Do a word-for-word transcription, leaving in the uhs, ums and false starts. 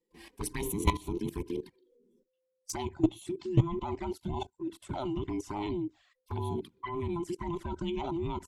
das beste Set von dir verdient. Sei gut zu dir und dann kannst du auch gut zu anderen sein. Und wenn man sich deine Vorträge anhört,